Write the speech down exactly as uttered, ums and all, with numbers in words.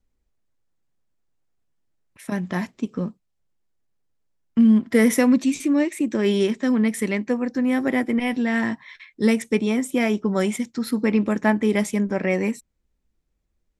Fantástico. Mm, Te deseo muchísimo éxito y esta es una excelente oportunidad para tener la, la experiencia y como dices tú, súper importante ir haciendo redes.